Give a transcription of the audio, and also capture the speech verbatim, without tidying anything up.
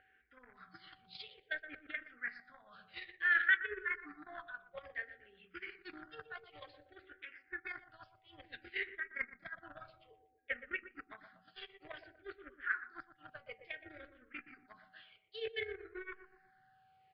Jesus is here to restore, uh, having life more abundantly. Indeed, that you are supposed to experience those things that the devil wants to rid you of. You are supposed to have those things that the devil wants to rid you of. Even more